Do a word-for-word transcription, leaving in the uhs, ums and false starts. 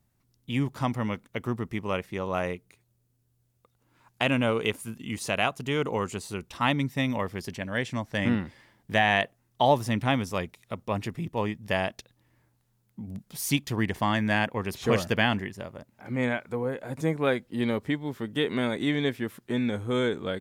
you come from a, a group of people that I feel like, I don't know if you set out to do it or just a timing thing or if it's a generational thing, mm. that all at the same time is like a bunch of people that seek to redefine that or just sure. push the boundaries of it. I mean, the way I think, like, you know, people forget, man, like, even if you're in the hood, like,